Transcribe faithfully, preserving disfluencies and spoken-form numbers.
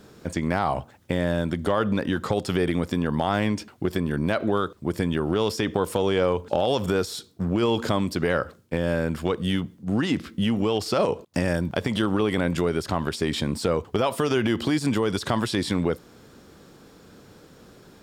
now. And the garden that you're cultivating within your mind, within your network, within your real estate portfolio, all of this will come to bear. And what you reap, you will sow. And I think you're really going to enjoy this conversation. So without further ado, please enjoy this conversation with